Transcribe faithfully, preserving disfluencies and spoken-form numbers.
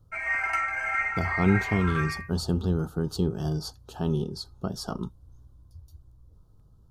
The Han Chinese are simply referred to as Chinese by some.